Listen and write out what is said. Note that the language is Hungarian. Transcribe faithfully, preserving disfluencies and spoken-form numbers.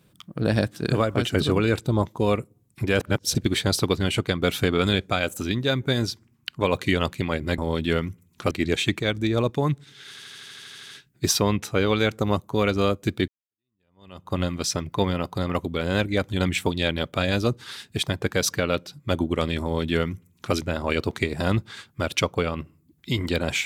lehet... Ha várj, bocsánat, jól értem, akkor ugye nem tipikusan szokott, hogy sok ember fejbe venni, hogy pályázat az ingyen pénz, valaki jön, aki majd meg, hogy írja sikerdíj alapon, viszont ha jól értem, akkor ez a tipikus van, akkor nem veszem komolyan, akkor nem rakok bele energiát, hogy nem is fog nyerni a pályázat, és nektek ezt kellett megugrani, hogy kvázi ne halljatok éhen, mert csak olyan ingyenes